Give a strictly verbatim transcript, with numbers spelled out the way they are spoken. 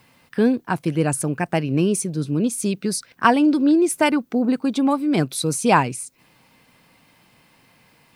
C A M, a Federação Catarinense dos Municípios, além do Ministério Público e de Movimentos Sociais.